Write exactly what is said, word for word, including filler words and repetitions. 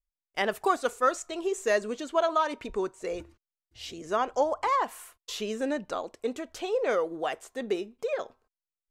And of course, the first thing he says, which is what a lot of people would say, she's on O F. She's an adult entertainer. What's the big deal?